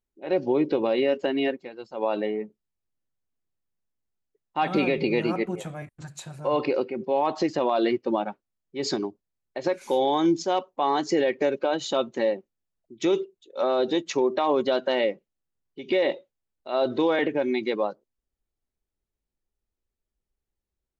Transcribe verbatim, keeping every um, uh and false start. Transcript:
अरे वही तो भाई यार, तनी यार कैसा सवाल है ये। हाँ ठीक हाँ है ठीक है ठीक है आप ठीक है। पूछो भाई कुछ अच्छा सा। ओके ओके, बहुत सही सवाल है ये तुम्हारा। ये सुनो, ऐसा कौन सा पांच लेटर का शब्द है जो अ, जो छोटा हो जाता है, ठीक है, अ, दो ऐड करने के बाद।